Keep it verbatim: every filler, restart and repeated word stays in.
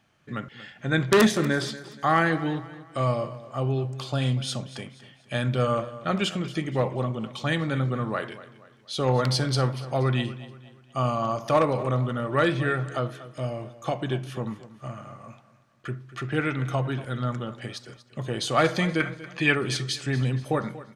And then based on this, I will uh, I will claim something. And uh, I'm just going to think about what I'm going to claim, and then I'm going to write it. So, and since I've already uh, thought about what I'm going to write here, I've uh, copied it from, uh, pre prepared it and copied, and I'm going to paste it. Okay, so I think that theater is extremely important.